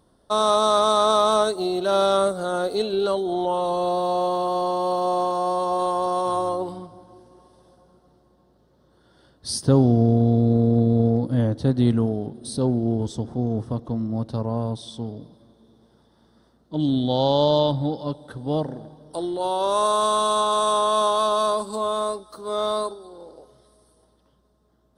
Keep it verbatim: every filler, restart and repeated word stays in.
لا إله إلا الله. استووا اعتدلوا سووا صفوفكم وتراصوا. الله أكبر الله أكبر.